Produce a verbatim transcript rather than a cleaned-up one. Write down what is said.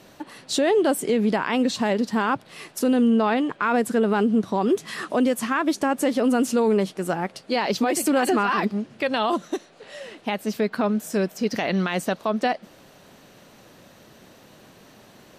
Schön, dass ihr wieder eingeschaltet habt zu einem neuen arbeitsrelevanten Prompt. Und jetzt habe ich tatsächlich unseren Slogan nicht gesagt. Ja, ich wollte du das machen. Sagen. Genau. Herzlich willkommen zu T drei N Meisterprompter.